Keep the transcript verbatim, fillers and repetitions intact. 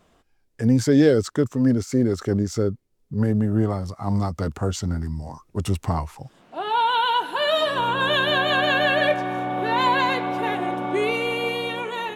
And he said, yeah, it's good for me to see this, because he said, made me realize I'm not that person anymore, which was powerful.